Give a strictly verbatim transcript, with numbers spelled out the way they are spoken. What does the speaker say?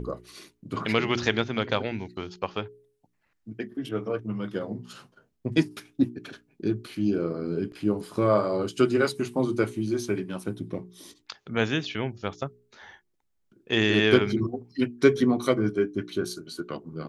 Quoi. Donc, et moi, je goûte très bien tes macarons, donc euh, c'est parfait. Écoute, je vais attendre avec mes macarons. Et puis, et puis, euh, et puis on fera. Je te dirai ce que je pense de ta fusée, si elle est bien faite ou pas. Vas-y, si tu veux, on peut faire ça. Et, et peut-être euh... qu'il, man... peut-être qu'il manquera des, des, des pièces, je sais pas. On verra.